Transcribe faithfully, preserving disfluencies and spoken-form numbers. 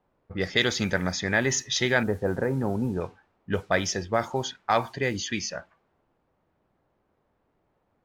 Los viajeros internacionales llegan desde el Reino Unido, los Países Bajos, Austria y Suiza.